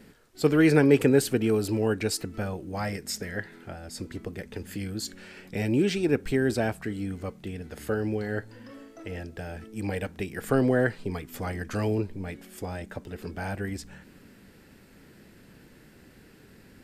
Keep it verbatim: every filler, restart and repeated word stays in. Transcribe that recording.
So the reason I'm making this video is more just about why it's there. Uh, some people get confused, and usually it appears after you've updated the firmware, and uh, you might update your firmware, you might fly your drone, you might fly a couple different batteries.